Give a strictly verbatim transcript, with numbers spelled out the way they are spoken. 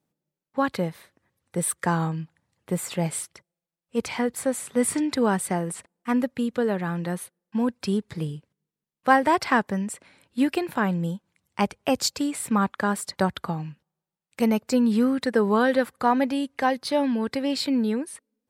What if this calm, this rest, it helps us listen to ourselves and the people around us more deeply? While that happens, you can find me at h t smartcast dot com, connecting you to the world of comedy, culture, motivation news